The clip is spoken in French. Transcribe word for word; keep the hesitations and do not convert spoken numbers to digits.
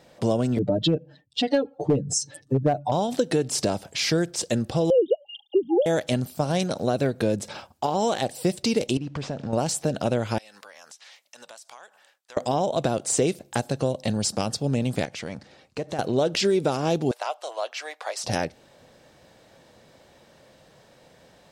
Blowing your budget? Check out Quince. They've got all the good stuff, shirts and polos and fine leather goods, all at fifty to eighty percent less than other high-end brands. And the best part? They're all about safe, ethical, and responsible manufacturing. Get that luxury vibe without the luxury price tag.